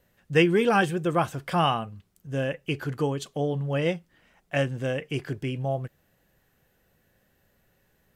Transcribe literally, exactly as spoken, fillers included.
They realised with the Wrath of Khan that it could go its own way and that it could be more